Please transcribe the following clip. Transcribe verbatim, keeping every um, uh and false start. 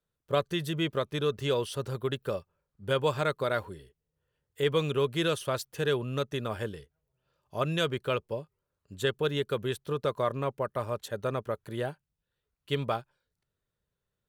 ପ୍ରତିଜୀବି ପ୍ରତିରୋଧୀ ଔଷଧଗୁଡ଼ିକ ବ୍ୟବହାର କରାହୁଏ, ଏବଂ ରୋଗୀର ସ୍ୱାସ୍ଥ୍ୟରେ ଉନ୍ନତି ନହେଲେ, ଅନ୍ୟ ବିକଳ୍ପ, ଯେପରି ଏକ ବିସ୍ତୃତ କର୍ଣ୍ଣପଟହ ଛେଦନ ପ୍ରକ୍ରିୟା କିମ୍ବା